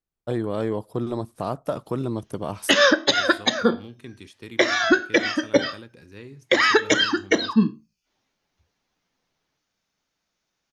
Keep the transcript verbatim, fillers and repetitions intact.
ايوه ايوه، كل ما تتعتق كل ما بتبقى احسن. بالظبط، فممكن تشتري بقى بعد كده مثلا تلات ازايز تسيب لك منهم مثلا